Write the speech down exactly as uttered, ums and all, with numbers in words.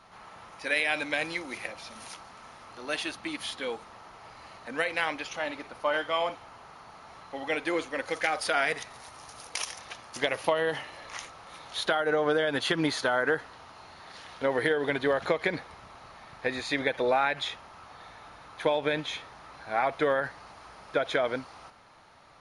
Today on the menu we have some delicious beef stew. And right now I'm just trying to get the fire going. What we're going to do is we're going to cook outside. We've got a fire started over there in the chimney starter. And over here we're going to do our cooking. As you see, we got the Lodge twelve inch outdoor Dutch oven.